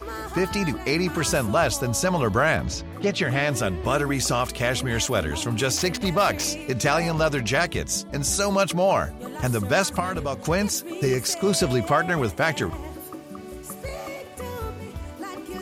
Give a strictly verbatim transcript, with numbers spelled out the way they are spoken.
fifty to eighty percent less than similar brands. Get your hands on buttery soft cashmere sweaters from just sixty bucks, Italian leather jackets, and so much more. And the best part about Quince, they exclusively partner with factory